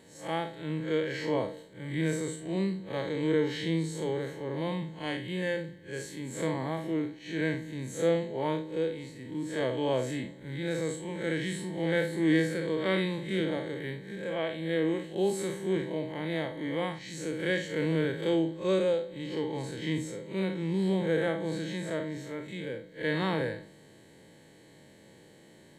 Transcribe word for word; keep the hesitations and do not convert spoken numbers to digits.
În să spun, dacă nu reușim să o reformăm, mai bine desfințăm ANAF-ul și reînființăm o altă instituție a doua zi. Îmi vine să spun că Registrul Comerțului este total inutil dacă prin câteva e-mail-uri poți să furi compania cuiva și să treci pe numele tău fără nicio consecință. Până când nu vom vedea consecințe administrative, penale,